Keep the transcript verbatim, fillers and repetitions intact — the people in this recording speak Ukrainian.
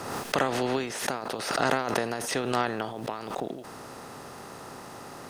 правовий статус Ради Національного банку